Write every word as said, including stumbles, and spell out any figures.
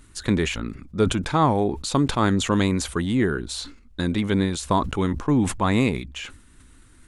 This condition, the tutao, sometimes remains for years, and even is thought to improve by age.